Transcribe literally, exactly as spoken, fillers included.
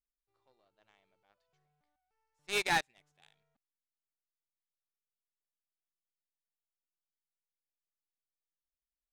cola that I am about to drink. See you guys next time.